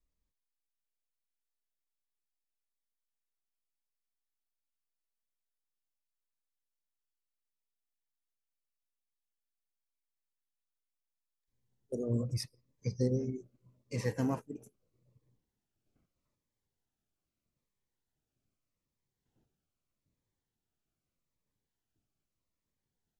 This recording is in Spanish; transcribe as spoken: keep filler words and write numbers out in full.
Pero ese, este- ese está más fuerte.